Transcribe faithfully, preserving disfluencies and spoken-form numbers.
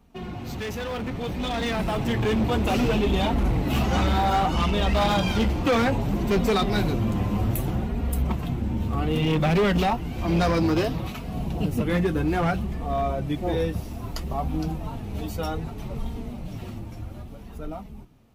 Station वरती पोहोचलो आणि आता आमची ट्रेन पण चालू झालेली आहे. आम्ही आता निघतोय. चल चल आपण आणि भारी वाटला अहमदाबाद मध्ये. सगळ्यांचे धन्यवाद. दीपेश, बाबू, निशांत. चला